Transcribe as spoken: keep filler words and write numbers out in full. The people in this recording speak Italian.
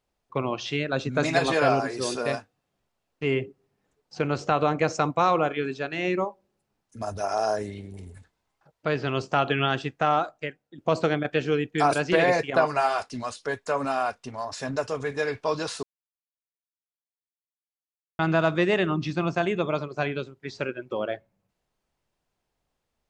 Conosci? La città si Minas chiama Belo Gerais, eh. Horizonte. Sì, sono stato anche a San Paolo, a Rio de Janeiro. Ma dai. Poi sono stato in una città che il posto che mi è piaciuto di più in Brasile, che si Aspetta chiama... un attimo, aspetta un attimo. Sei andato a vedere il Podio Assolto? Sono andato a vedere, non ci sono salito, però sono salito sul Cristo Redentore.